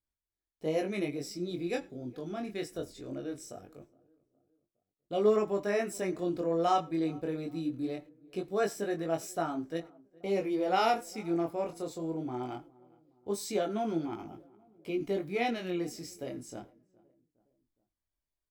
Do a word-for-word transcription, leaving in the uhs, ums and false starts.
termine che significa appunto manifestazione del sacro. La loro potenza incontrollabile e imprevedibile, che può essere devastante, è il rivelarsi di una forza sovrumana, ossia non umana, che interviene nell'esistenza.